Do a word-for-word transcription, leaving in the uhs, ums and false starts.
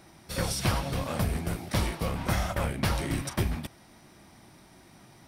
Es gab nur einen Geber, einer geht in